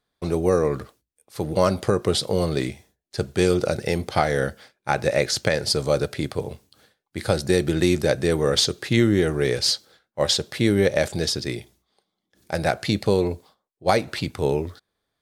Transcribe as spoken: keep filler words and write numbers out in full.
the world for one purpose only, to build an empire at the expense of other people, because they believed that they were a superior race or superior ethnicity, and that people, white people,